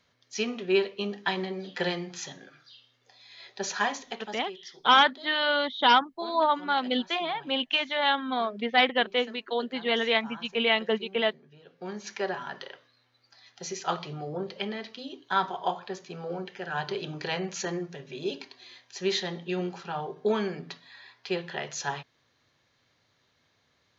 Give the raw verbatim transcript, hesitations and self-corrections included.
sind wir in einen Grenzen. Das heißt, etwas geht zu आज शाम को हम मिलते हैं, मिलके जो है हम डिसाइड करते हैं कि कौन सी ज्वेलरी आंटी जी के लिए, अंकल जी के लिए. Wir uns gerade. Das ist auch die Mondenergie, aber auch, dass die Mond gerade im Grenzen bewegt zwischen Jungfrau und Tierkreiszeichen.